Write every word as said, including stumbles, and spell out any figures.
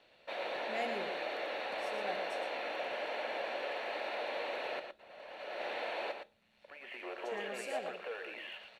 Menu. Select. Channel seven.